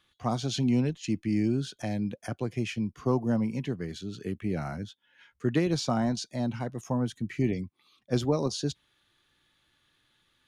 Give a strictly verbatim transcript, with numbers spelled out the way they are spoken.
processing units, G P Us, and application programming interfaces, A P Is, for data science and high-performance computing, as well as systems